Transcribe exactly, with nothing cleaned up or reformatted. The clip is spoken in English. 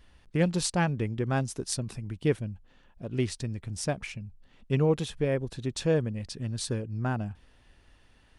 The understanding demands that something be given, at least in the conception, in order to be able to determine it in a certain manner.